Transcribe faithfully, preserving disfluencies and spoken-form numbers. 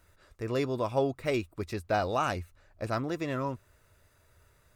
They label the whole cake, which is their life, as I'm living an un-